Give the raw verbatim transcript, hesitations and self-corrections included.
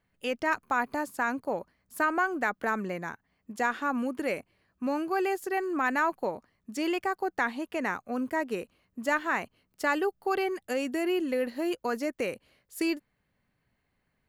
ᱮᱴᱟᱜ ᱯᱟᱦᱴᱟ ᱥᱟᱝ ᱠᱚ ᱥᱟᱢᱟᱝ ᱫᱟᱯᱨᱟᱢ ᱞᱮᱱᱟ, ᱡᱟᱦᱟᱸ ᱢᱩᱫᱽᱨᱮ ᱢᱚᱝᱜᱚᱞᱮᱥ ᱨᱮᱱ ᱢᱟᱱᱟᱣ ᱠᱚ ᱡᱮᱞᱮᱠᱟ ᱠᱚ ᱛᱟᱦᱮᱸ ᱠᱟᱱᱟ ᱚᱱᱠᱟᱜᱮ ᱡᱟᱦᱟᱸᱭ ᱪᱟᱞᱩᱠᱠᱚ ᱨᱮᱱ ᱟᱹᱭᱫᱟᱹᱨᱤ ᱞᱟᱹᱲᱦᱟᱹᱭ ᱚᱡᱮᱛᱮ ᱥᱤᱨᱡᱟᱹᱣ